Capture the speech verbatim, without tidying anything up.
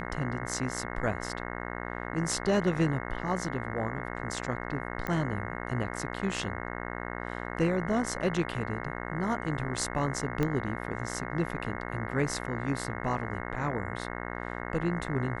tendencies suppressed, instead of in a positive one of constructive planning and execution. They are thus educated not into responsibility for the significant and graceful use of bodily powers, but into an